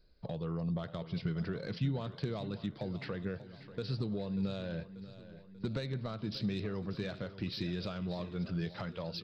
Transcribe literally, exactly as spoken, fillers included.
other running back options moving through. If you want to, I'll let you pull the trigger. This is the one, uh, the big advantage to me here over at the F F P C is I'm logged into the account also.